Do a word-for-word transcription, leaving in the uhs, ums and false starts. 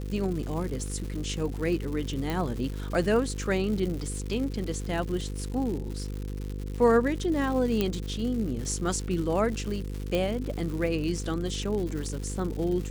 The only artists who can show great originality are those trained in distinct and established schools. For originality and genius must be largely fed and raised on the shoulders of some old